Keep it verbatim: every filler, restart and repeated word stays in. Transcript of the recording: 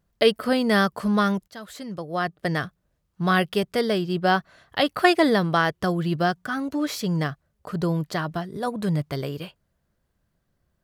ꯑꯩꯈꯣꯏꯅ ꯈꯨꯃꯥꯡ ꯆꯥꯎꯁꯤꯟꯕ ꯋꯥꯠꯄꯅ ꯃꯥꯔꯀꯦꯠꯇ ꯂꯩꯔꯤꯕ ꯑꯩꯈꯣꯏꯒ ꯂꯥꯝꯕ ꯇꯧꯔꯤꯕ ꯀꯥꯡꯕꯨꯁꯤꯡꯅ ꯈꯨꯗꯣꯡꯆꯥꯕ ꯂꯧꯗꯨꯅꯇ ꯂꯩꯔꯦ ꯫